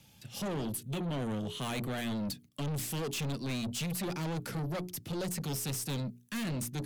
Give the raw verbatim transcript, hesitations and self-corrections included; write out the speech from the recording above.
hold the moral high ground. Unfortunately, due to our corrupt political system and the